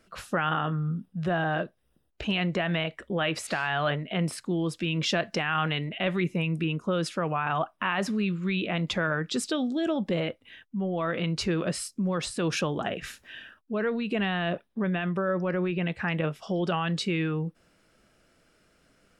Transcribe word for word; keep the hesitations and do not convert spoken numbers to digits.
from the pandemic lifestyle and, and schools being shut down and everything being closed for a while as we re-enter just a little bit more into a more social life? What are we going to remember? What are we going to kind of hold on to